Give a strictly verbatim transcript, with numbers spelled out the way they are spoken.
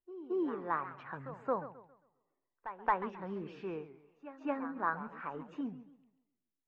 一览成诵。百余成语是江郎才尽。